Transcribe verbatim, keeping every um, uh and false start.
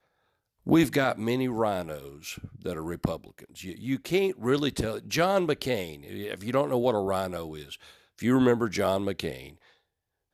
we've got many rhinos that are Republicans. You, you can't really tell. John McCain, if you don't know what a rhino is, if you remember John McCain,